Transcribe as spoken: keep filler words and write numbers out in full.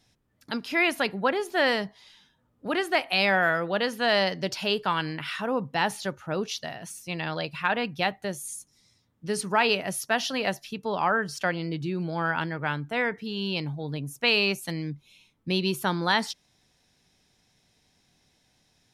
I'm curious, like, what is the, what is the air? What is the, the take on how to best approach this? You know, like how to get this, this right, especially as people are starting to do more underground therapy and holding space and maybe some less